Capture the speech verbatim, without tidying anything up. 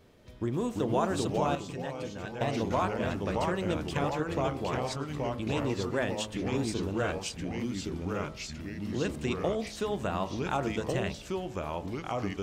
Remove the water supply connector nut and the lock nut by turning them counterclockwise. You may need a wrench to loosen the nuts. Lift the old fill valve out of the tank.